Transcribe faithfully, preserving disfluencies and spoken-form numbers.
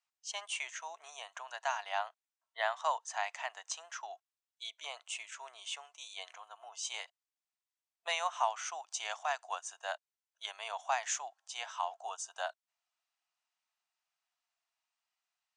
先取出你眼中的大梁，然后才看得清楚，以便取出你兄弟眼中的木屑。没有好树结坏果子的，也没有坏树结好果子的。